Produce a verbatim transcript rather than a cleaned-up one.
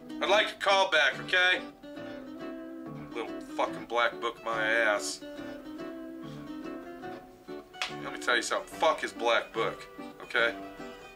I'd like a call back, okay? Little fucking black book my ass. Let me tell you something. Fuck his black book, okay?